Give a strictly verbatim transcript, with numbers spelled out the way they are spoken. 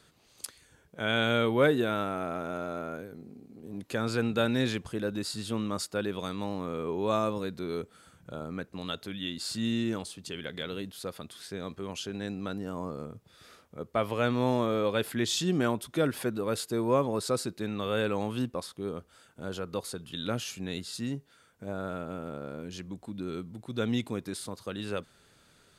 Euh, ouais, il y a une quinzaine d'années, j'ai pris la décision de m'installer vraiment euh, au Havre et de euh, mettre mon atelier ici. Ensuite, il y a eu la galerie, tout ça. Enfin, tout s'est un peu enchaîné de manière euh, euh, pas vraiment euh, réfléchie. Mais en tout cas, le fait de rester au Havre, ça, c'était une réelle envie parce que euh, j'adore cette ville-là. Je suis né ici. Euh, j'ai beaucoup de, beaucoup d'amis qui ont été centralisés.